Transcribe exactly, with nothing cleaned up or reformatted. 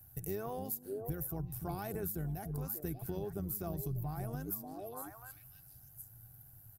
ills, therefore pride is their necklace. They clothe themselves with violence.